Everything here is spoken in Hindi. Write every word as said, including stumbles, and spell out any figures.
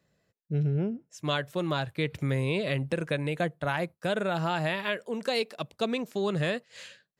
स्मार्टफोन मार्केट में एंटर करने का ट्राई कर रहा है एंड उनका एक अपकमिंग फोन है